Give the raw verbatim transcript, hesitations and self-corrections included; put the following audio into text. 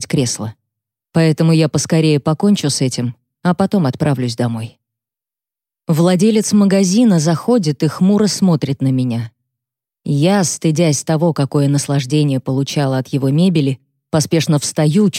кресла. Поэтому я поскорее покончу с этим, а потом отправлюсь домой. Владелец магазина заходит и хмуро смотрит на меня. Я, стыдясь того, какое наслаждение получала от его мебели, поспешно встаю,